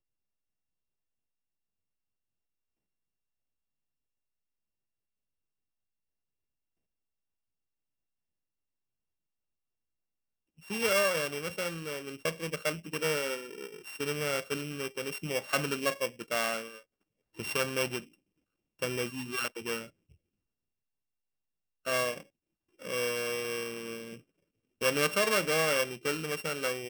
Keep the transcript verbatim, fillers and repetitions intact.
في اه يعني مثلا من فترة دخلت كده سينما فيلم كان اسمه حامل اللقب بتاع هشام ماجد. كان لذيذ يعني كده. اه آه، يعني بتفرج اه يعني كل مثلا لو